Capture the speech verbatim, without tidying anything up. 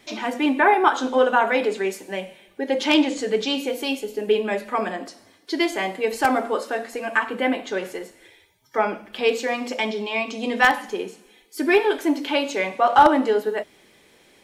has been very much on all of our radars recently, with the changes to the G C S E system being most prominent. To this end, we have some reports focusing on academic choices, from catering to engineering to universities. Sabrina looks into catering, while Owen deals with it.